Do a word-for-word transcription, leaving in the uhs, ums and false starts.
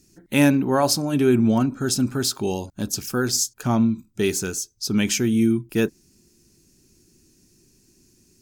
And we're also only doing one person per school. It's a first come basis, so make sure you get